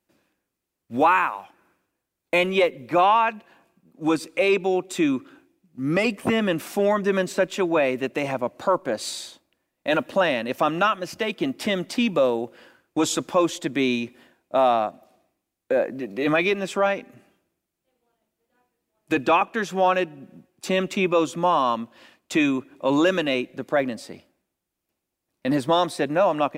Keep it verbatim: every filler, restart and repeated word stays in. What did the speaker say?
Wow. And yet God was able to make them and form them in such a way that they have a purpose and a plan. If I'm not mistaken, Tim Tebow was supposed to be, uh, uh, am I getting this right? The doctors wanted Tim Tebow's mom to eliminate the pregnancy. And his mom said, no, I'm not